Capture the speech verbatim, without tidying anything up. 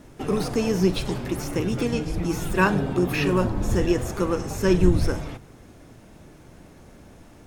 русскоязычных представителей из стран бывшего Советского Союза.